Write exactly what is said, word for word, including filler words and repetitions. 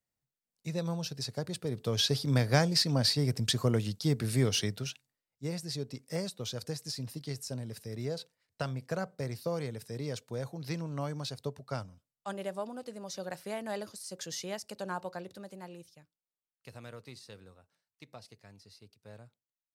Είδαμε όμως ότι σε κάποιες περιπτώσεις έχει μεγάλη σημασία για την ψυχολογική επιβίωσή τους η αίσθηση ότι έστω σε αυτές τις συνθήκες της ανελευθερίας, τα μικρά περιθώρια ελευθερίας που έχουν δίνουν νόημα σε αυτό που κάνουν. Ονειρευόμουν ότι η δημοσιογραφία είναι ο έλεγχος της εξουσίας και το να αποκαλύπτουμε την αλήθεια. Και θα με ρωτήσεις εύλογα, τι πας και κάνεις εσύ εκεί πέρα?